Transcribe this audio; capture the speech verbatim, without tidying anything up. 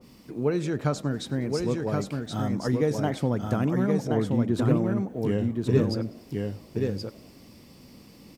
What does your customer experience what look your like? Customer experience um, are you guys like? An actual like dining um, room, or do you just go in? Or yeah, do you just go in? Yeah, it is.